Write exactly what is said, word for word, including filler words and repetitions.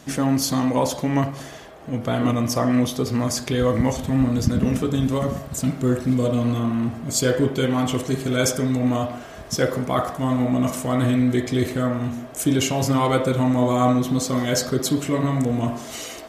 für uns ähm, rausgekommen. Wobei man dann sagen muss, dass wir es clever gemacht haben und es nicht unverdient war. Sankt Pölten war dann ähm, eine sehr gute mannschaftliche Leistung, wo wir sehr kompakt waren, wo wir nach vorne hin wirklich ähm, viele Chancen erarbeitet haben, aber auch, muss man sagen, eiskalt zugeschlagen haben, wo wir